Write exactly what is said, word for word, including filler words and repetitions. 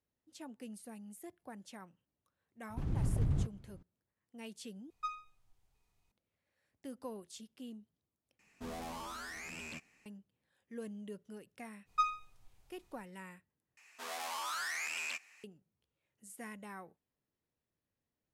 trong kinh doanh rất quan trọng, đó là sự trung thực, ngay chính. Từ cổ chí kim, anh luôn được ngợi ca. Kết quả là gia đạo.